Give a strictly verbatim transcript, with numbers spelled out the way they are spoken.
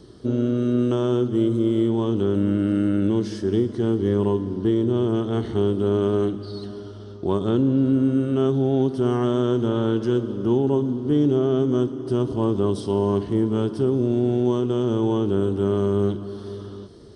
به ولن نشرك بربنا أحدا وأنه تعالى جد ربنا ما اتخذ صاحبة ولا ولدا